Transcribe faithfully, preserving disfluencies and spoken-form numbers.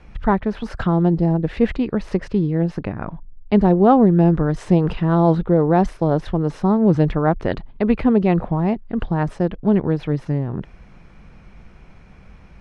Practice was common down to fifty or sixty years ago, and I well remember seeing cows grow restless when the song was interrupted and become again quiet and placid when it was resumed.